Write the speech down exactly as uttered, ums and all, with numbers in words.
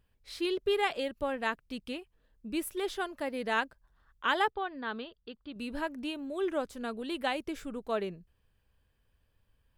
শিল্পীরা এরপর রাগটিকে বিশ্লেষণকারী রাগ আলাপন নামে একটি বিভাগ দিয়ে মূল রচনাগুলি গাইতে শুরু করেন।